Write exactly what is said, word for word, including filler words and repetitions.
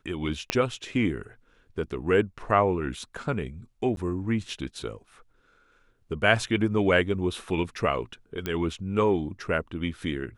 It was just here that the red prowler's cunning overreached itself. The basket in the wagon was full of trout, and there was no trap to be feared.